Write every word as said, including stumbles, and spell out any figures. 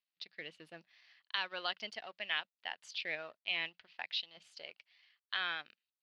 to criticism. Uh, reluctant to open up, that's true, and perfectionistic. Um,